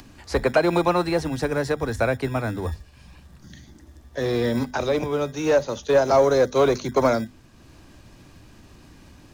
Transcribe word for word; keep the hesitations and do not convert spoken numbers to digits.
Secretario, muy buenos días y muchas gracias por estar aquí en Marandúa. Eh, Arley, muy buenos días a usted, a Laura y a todo el equipo de Marandúa.